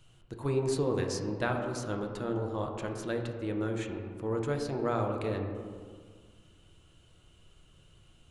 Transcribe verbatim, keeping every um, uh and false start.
The Queen saw this, and doubtless her maternal heart translated the emotion, for addressing Raoul again,